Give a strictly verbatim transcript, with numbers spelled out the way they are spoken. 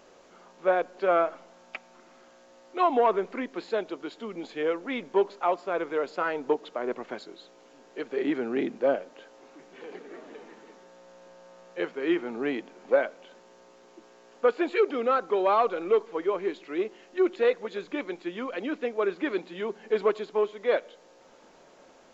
that uh, no more than three percent of the students here read books outside of their assigned books by their professors, if they even read that. If they even read that. But since you do not go out and look for your history, you take which is given to you, and you think what is given to you is what you're supposed to get.